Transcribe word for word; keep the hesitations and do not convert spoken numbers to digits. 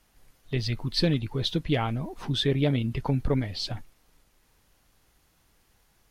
L'esecuzione di questo piano fu seriamente compromessa.